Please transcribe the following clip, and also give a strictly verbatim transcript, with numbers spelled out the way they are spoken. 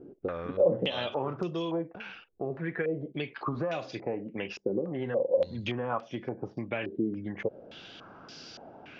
Doğru. Yani Orta Doğu ve Afrika'ya gitmek, Kuzey Afrika'ya gitmek istemem. Yine Güney Afrika kısmı belki ilginç olur.